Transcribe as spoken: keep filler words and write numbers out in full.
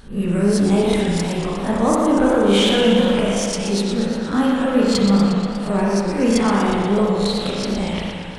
We rose late from table, and while my brother was showing our guest to his room, I hurried to mine, for I was very tired and longed to get to bed.